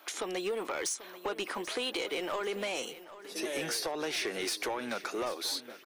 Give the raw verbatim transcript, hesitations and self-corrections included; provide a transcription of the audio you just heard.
from the universe will be completed in early May. The installation is drawing a close.